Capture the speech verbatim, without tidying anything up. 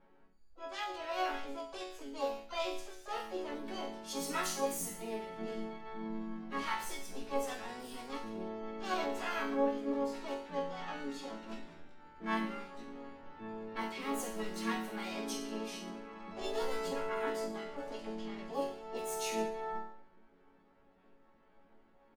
The danger area is a bit severe, but it's for Sophie's own good. She's much less severe with me. Perhaps it's because I'm only her nephew. Parents are always more strict with their own children. I'm not. My parents have no time for my education. They know that you're aren't and that will take good care of you. It's true.